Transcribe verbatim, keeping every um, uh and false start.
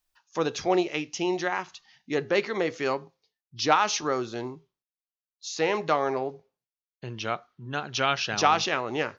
for the twenty eighteen draft, you had Baker Mayfield, Josh Rosen, Sam Darnold, and jo- not Josh Allen. Josh Allen, yeah.